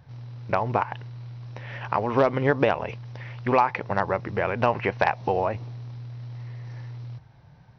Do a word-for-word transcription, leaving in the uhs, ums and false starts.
Don't bite. I was rubbing your belly. You like it when I rub your belly, don't you, fat boy?